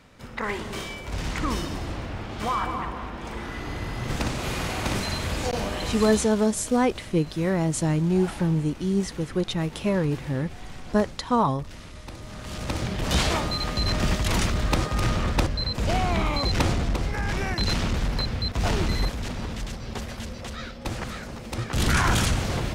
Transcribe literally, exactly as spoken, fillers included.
Three, two, one. She was of a slight figure, as I knew from the ease with which I carried her, but tall.